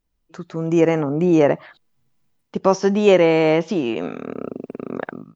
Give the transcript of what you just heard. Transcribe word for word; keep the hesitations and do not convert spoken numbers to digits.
Tutto un dire e non dire. Ti posso dire sì, mhmm,